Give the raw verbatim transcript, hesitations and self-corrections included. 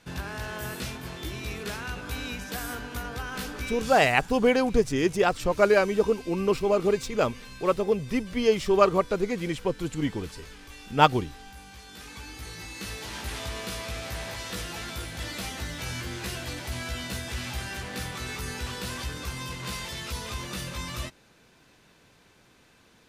চোররা এত বেড়ে উঠেছে যে আজ সকালে আমি যখন অন্য শোবার ঘরে ছিলাম, ওরা তখন দিব্যি এই শোবার ঘরটা থেকে জিনিসপত্র চুরি করেছে। নাগরিক।